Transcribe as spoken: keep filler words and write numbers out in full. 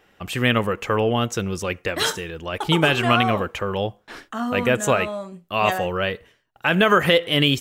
Um, she ran over a turtle once and was like devastated. Like, can you imagine oh, no. running over a turtle? Oh, like that's no. like awful, yeah. right? I've never hit any